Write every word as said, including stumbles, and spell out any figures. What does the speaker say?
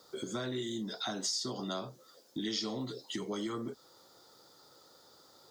Valéine al-Sorna, légende du royaume